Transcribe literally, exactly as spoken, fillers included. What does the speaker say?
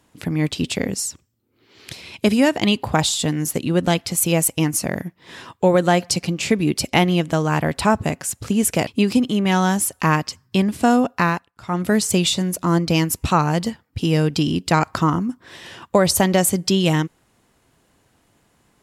from your teachers. If you have any questions that you would like to see us answer or would like to contribute to any of the latter topics, please get, you can email us at info at conversationsondancepod, P O D dot com, or send us a D M